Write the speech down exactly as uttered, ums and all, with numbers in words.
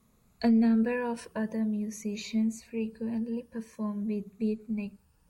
A number of other musicians frequently perform with Beatnik.